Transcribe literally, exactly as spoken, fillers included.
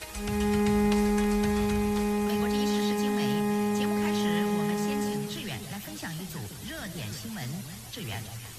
美国第一时是经纬。节目开始，我们先请志远来分享一组热点新闻。志远。